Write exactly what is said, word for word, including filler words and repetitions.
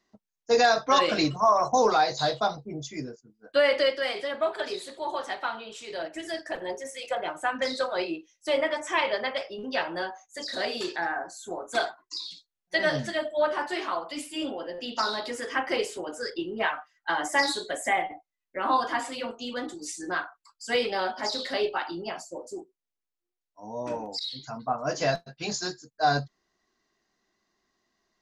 这个 broccoli 后后来才放进去的，是不是？对对对，这个 broccoli 是过后才放进去的，就是可能就是一个两三分钟而已，所以那个菜的那个营养呢是可以呃锁着。这个、嗯、这个锅它最好最吸引我的地方呢，就是它可以锁住营养呃三十 percent， 然后它是用低温煮食嘛，所以呢它就可以把营养锁住。哦，非常棒，而且平时呃。